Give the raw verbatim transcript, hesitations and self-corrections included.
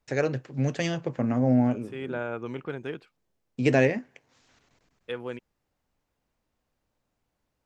Sacaron despu- muchos años después, pues, ¿no? Como el- Sí, la dos mil cuarenta y ocho. ¿Y qué tal, eh? Es buenísimo.